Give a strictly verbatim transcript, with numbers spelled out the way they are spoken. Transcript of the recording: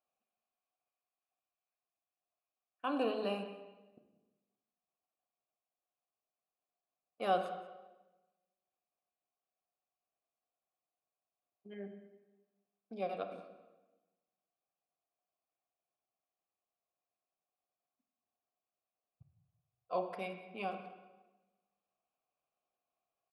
الحمد لله. يالّا. إمم. يالّا بينا. أوكي، يالّا.